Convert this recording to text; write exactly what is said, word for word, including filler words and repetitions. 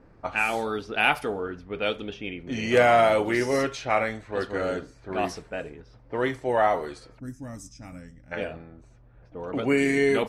hours afterwards without the machine even. Yeah, on. we were chatting for a good three, gossip Betty's. three, four hours. Three, four hours of chatting. And yeah. we no